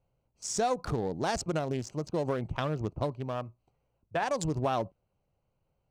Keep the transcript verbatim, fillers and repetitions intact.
So cool. Last but not least, let's go over encounters with Pokemon. Battles with wild